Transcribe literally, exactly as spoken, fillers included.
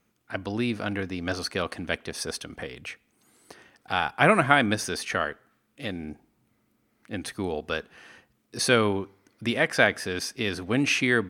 I believe under the mesoscale convective system page. Uh, I don't know how I missed this chart in in school, but so the x-axis is wind shear